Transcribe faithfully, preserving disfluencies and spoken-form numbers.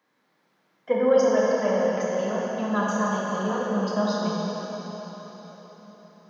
Té dues obertures a l'exterior i una alçada interior d'uns dos metres.